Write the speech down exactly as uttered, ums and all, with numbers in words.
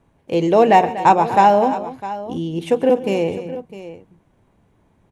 El dólar ha bajado y yo creo que